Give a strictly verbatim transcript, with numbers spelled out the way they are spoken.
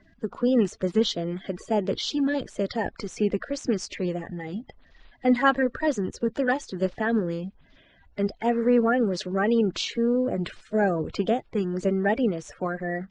The Queen's physician had said that she might sit up to see the Christmas tree that night, and have her presents with the rest of the family, and every one was running to and fro to get things in readiness for her.